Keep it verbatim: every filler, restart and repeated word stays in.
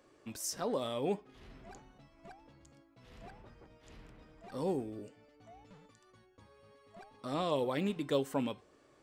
Hello. Oh. Oh, I need to go from a